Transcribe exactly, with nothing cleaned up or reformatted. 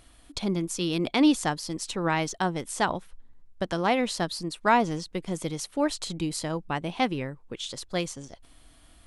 tendency in any substance to rise of itself, but the lighter substance rises because it is forced to do so by the heavier, which displaces it.